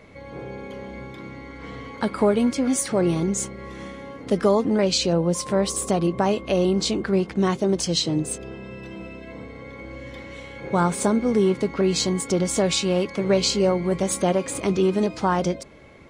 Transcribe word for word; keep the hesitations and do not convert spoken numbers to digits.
According to historians, the golden ratio was first studied by ancient Greek mathematicians. While some believe the Grecians did associate the ratio with aesthetics and even applied it